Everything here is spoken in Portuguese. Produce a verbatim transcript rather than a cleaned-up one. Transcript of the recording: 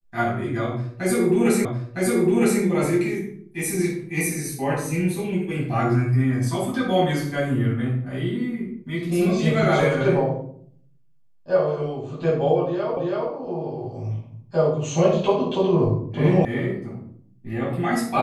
Cara, legal. Mas o duro assim, mas o duro assim do Brasil é que esses, esses esportes assim não são muito bem pagos, né? Tem- É só o futebol mesmo que dá dinheiro, né? Aí meio que Sim, desmotiva a sim, só galera, né? futebol. É, o, o futebol ali é o, é o sonho de todo, todo, todo É, mundo. é, então. E é o que mais